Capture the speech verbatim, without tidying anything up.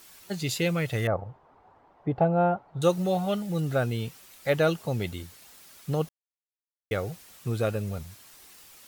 जिसे मायथाइयाव, बिथाङा जगम'हन मुंद्रानि एडाल्ट कमेडी न'टी याव नुजादोंमोन।